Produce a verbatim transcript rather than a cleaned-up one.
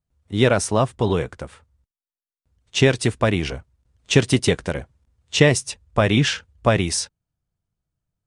Ярослав Полуэктов. Черти в Париже. Чертитекторы. Часть. Париж, Парис.